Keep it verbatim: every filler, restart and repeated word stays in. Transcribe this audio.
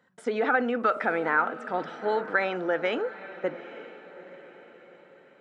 So you have a new book coming out. It's called Whole Brain Living. The